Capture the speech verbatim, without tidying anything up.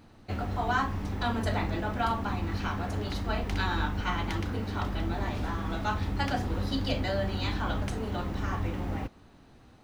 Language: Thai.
ก็เพราะว่าเออมันจะแบ่งเป็นรอบๆไปนะคะว่าจะมีช่วยพาน้ำขึ้นเขากันเมื่อไหร่บ้างแล้วก็ถ้าเกิดสมมติว่าขี้เกียจเดินอย่างเงี้ยค่ะเราก็จะมีรถพาไปด้วย